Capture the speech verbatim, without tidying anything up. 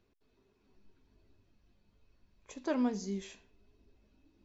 че тормозишь